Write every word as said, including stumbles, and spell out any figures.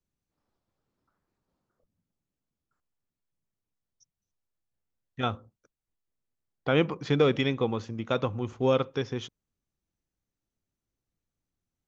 Ya. También po- siento que tienen como sindicatos muy fuertes ellos.